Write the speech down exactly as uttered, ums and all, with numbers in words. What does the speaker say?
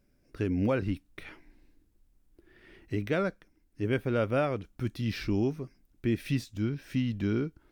très moilhic. Et Galak, et veuf lavar de petits chauves, pe fils d'eux, fille d'eux,